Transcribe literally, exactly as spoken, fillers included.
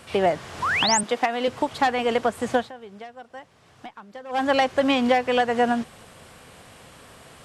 Active आहेत आणि आमची फॅमिली खूप छान आहे. गेले पस्तीस वर्ष एन्जॉय करतोय. आमच्या दोघांचं लाईफ तर मी एन्जॉय केलं. त्याच्यानंतर